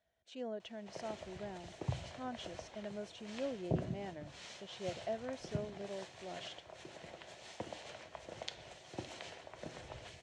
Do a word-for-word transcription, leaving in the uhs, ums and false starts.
Sheila turned softly round, conscious in a most humiliating manner that she had ever so little flushed.